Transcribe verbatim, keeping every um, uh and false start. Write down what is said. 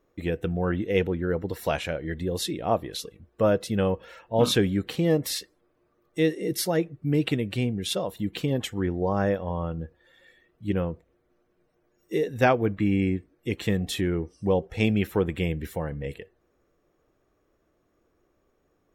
you get, the more you able you're able to flesh out your D L C, obviously. But, you know, also you can't, it, it's like making a game yourself. You can't rely on, you know, it, that would be akin to, well, pay me for the game before I make it.